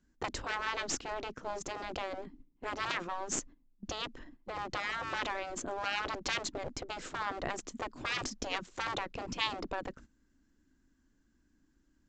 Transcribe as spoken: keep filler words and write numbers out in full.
The twilight obscurity closed in again, and at intervals, deep and dull mutterings allowed a judgment to be formed as to the quantity of thunder contained by the